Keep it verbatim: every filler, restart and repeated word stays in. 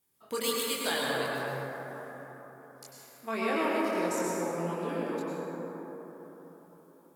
På riktigt allvarligt. Vad är de viktigaste frågorna nu?